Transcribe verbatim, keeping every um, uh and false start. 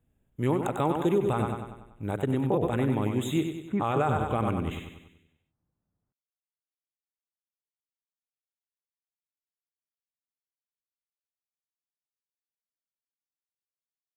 میون اکاؤنٹ کریو بند نتہٕ نِمہٕ بہٕ پنٕنۍ مایوٗسی اعلیٰ حکامن نِش